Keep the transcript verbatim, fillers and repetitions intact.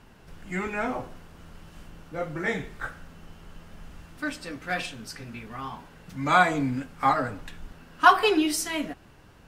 You know, the blink. First impressions can be wrong. Mine aren't. How can you say that?